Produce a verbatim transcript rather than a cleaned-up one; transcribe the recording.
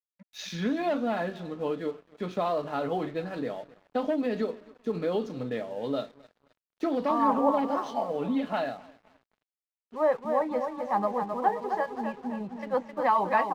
十月份还是什么时候就就刷到他，然后我就跟他聊，但后面就就没有怎么聊了。就我当时说哇，他好厉害啊！我我也是想的，我我当时就是你你这个私聊我刚想